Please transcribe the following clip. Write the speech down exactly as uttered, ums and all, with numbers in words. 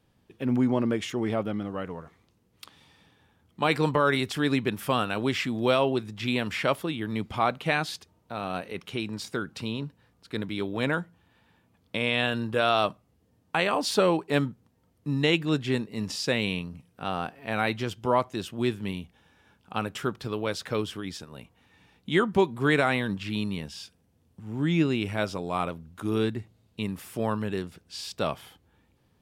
and we want to make sure we have them in the right order. Mike Lombardi, it's really been fun. I wish you well with the G M Shuffle, your new podcast uh, at Cadence thirteen. It's going to be a winner. And uh, I also am negligent in saying, uh, and I just brought this with me on a trip to the West Coast recently, your book, Gridiron Genius, really has a lot of good, informative stuff